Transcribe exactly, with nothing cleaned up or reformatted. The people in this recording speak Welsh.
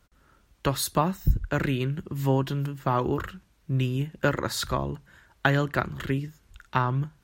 Dosbarth yr un fod yn fawr ni yr ysgol ail ganrif am